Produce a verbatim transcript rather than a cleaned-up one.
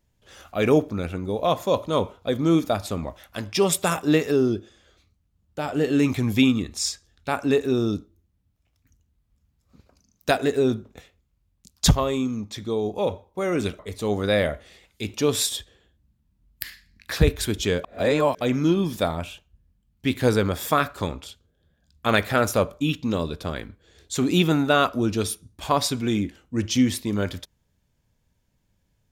I'd open it and go, oh fuck, no, I've moved that somewhere. And just that little, that little inconvenience, that little, that little time to go, oh, where is it? It's over there. It just clicks with you. I, I moved that because I'm a fat cunt and I can't stop eating all the time. So even that will just possibly reduce the amount of